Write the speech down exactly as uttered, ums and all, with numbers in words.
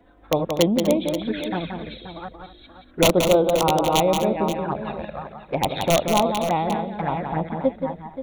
For civilization outposts, robot birds are viable in culture. They have short lifespans and are sensitive